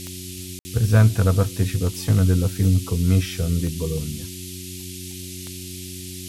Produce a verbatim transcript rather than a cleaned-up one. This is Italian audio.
Presente la partecipazione della Film Commission di Bologna.